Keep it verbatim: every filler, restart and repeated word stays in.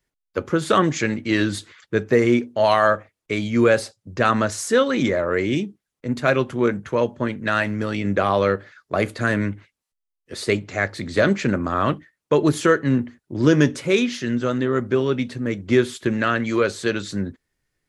The presumption is that they are a U S domiciliary entitled to a twelve point nine million dollars lifetime estate tax exemption amount, but with certain limitations on their ability to make gifts to non-U S citizens